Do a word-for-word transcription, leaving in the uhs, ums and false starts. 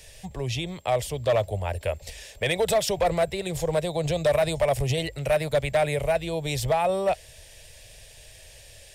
Plugim al sud de la comarca. Benvinguts al Supermatí, l'informatiu conjunt de Ràdio Palafrugell, Ràdio Capital i Ràdio Bisbal.